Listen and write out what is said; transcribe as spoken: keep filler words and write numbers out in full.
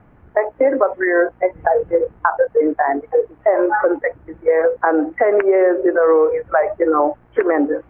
expected, but we're excited at the same time because ten consecutive years and ten years in a row is like, you know, tremendous.